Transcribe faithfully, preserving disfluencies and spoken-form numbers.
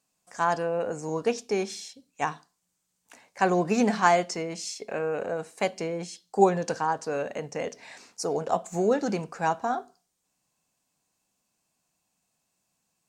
gerade so richtig, ja, kalorienhaltig, äh, fettig, Kohlenhydrate enthält. So, und obwohl du dem Körper